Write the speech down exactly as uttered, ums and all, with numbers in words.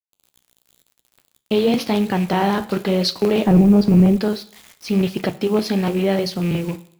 Ella está encantada porque descubre algunos momentos significativos en la vida de su amigo.